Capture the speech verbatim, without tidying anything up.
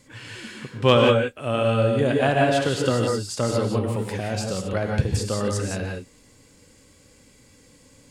But uh, yeah, Ad Astra stars stars a wonderful cast. Uh, Brad Pitt stars at